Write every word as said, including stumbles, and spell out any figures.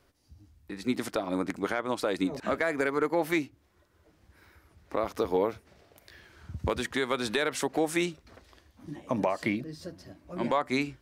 Dit is niet de vertaling, want ik begrijp het nog steeds niet. Oh, kijk, daar hebben we de koffie. Prachtig hoor. Wat is, wat is derps voor koffie? Nee, een bakkie. Is het, oh, ja. Een bakkie?